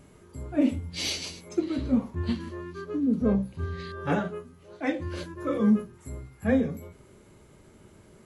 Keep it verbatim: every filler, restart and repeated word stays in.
Ay, ito ba ito? Ano ito? Ha? Ay, ito. Ayaw.